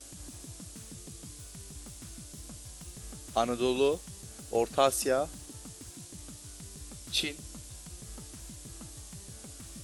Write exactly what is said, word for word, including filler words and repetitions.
Anadolu, Orta Asya, Çin.